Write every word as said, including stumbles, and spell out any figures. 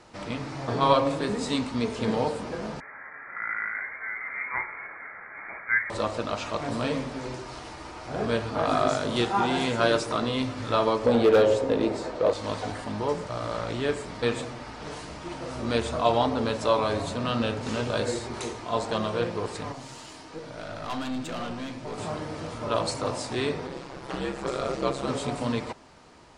Հավաքվեցինք մի թիմով, արդեն աշխատում էինք, մեր երկրի Հայաստանի լավագույն երաժիշտներից կազմված մի խմբով և մեր ավանդը, մեր ծառայությունը ներդնել այս ազգանավեր գործին։ Ամեն ինչ անելու ենք, որ լավ ստացվի և կարծում եմ սիմֆոնիկ